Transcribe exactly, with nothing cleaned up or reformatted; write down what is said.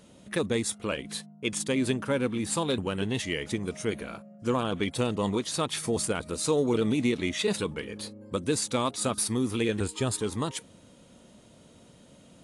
Base plate. It stays incredibly solid when initiating the trigger. The R B turned on with such force that the saw would immediately shift a bit, but this starts up smoothly and has just as much